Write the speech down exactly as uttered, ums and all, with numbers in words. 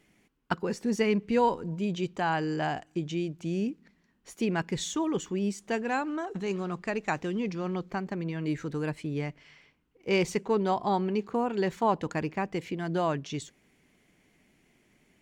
A questo esempio, Digital I G D stima che solo su Instagram vengono caricate ogni giorno ottanta milioni di fotografie e secondo Omnicore le foto caricate fino ad oggi su